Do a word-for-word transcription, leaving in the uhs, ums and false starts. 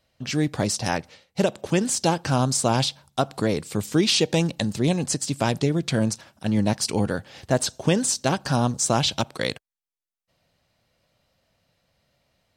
luxury price tag. Hit up quince.com slash upgrade for free shipping and three sixty-five day returns on your next order. That's quince.com slash upgrade.